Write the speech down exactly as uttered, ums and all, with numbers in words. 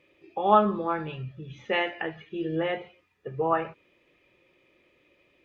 all morning, he said as he led the boy